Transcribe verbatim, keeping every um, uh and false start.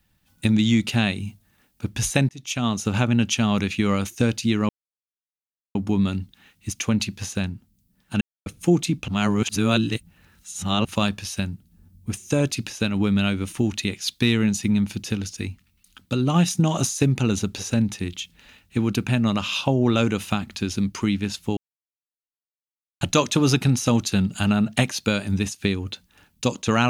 In the U K, the percentage chance of having a child if you're a thirty-year-old woman is twenty percent, and a forty percent, five percent, with thirty percent of women over forty experiencing infertility. But life's not as simple as a percentage. It will depend on a whole load of factors and previous thoughts. A doctor was a consultant and an expert in this field. Doctor Alan